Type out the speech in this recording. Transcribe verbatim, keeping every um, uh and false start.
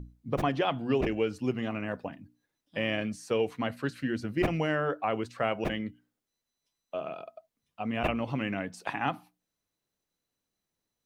but my job really was living on an airplane. And so for my first few years of VMware, I was traveling, uh, I mean, I don't know how many nights, half,